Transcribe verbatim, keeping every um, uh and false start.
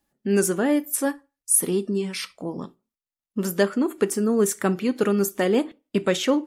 Называется «Средняя школа». Вздохнув, потянулась к компьютеру на столе и пощелкала